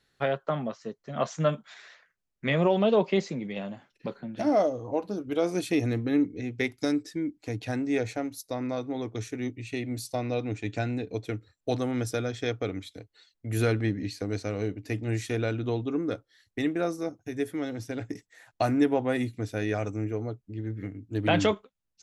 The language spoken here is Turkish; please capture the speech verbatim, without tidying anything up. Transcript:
hayattan bahsettin. Aslında memur olmaya da okeysin gibi yani bakınca. Ya orada biraz da şey hani benim e, beklentim ke- kendi yaşam standardım olarak aşırı bir şey mi standardım işte kendi atıyorum odamı mesela şey yaparım işte güzel bir işte mesela öyle bir teknoloji şeylerle doldururum da benim biraz da hedefim hani mesela anne babaya ilk mesela yardımcı olmak gibi bir, ne Ben bileyim. çok